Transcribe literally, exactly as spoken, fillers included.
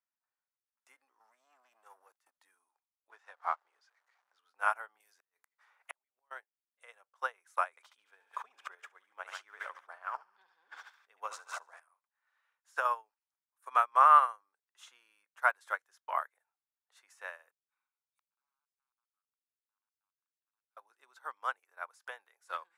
didn't really know what to do with hip-hop music. This was not her music, and we weren't in a place like even Queensbridge where you might hear it around. Mm-hmm. It wasn't around. So for my mom, she tried to strike this bargain. She said, it was her money that I was spending, so